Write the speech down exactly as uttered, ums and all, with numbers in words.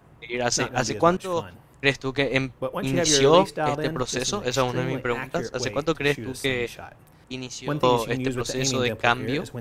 ¿Hace, ¿hace cuánto crees tú que em, inició este proceso? Esa es una de mis preguntas. ¿Hace cuánto crees tú que inició este proceso de cambio